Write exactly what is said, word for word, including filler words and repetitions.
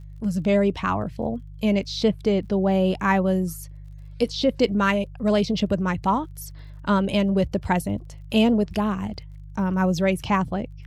was very powerful. And it shifted the way I was, it shifted my relationship with my thoughts um, and with the present and with God. Um, I was raised Catholic.